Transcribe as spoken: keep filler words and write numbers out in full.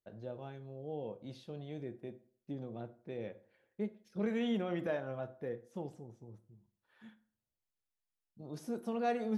じゃがいもを一緒に茹でてっていうのがあって、え、それでいいのみたいなのがあって、そうそうそうそう。もう薄、その代わり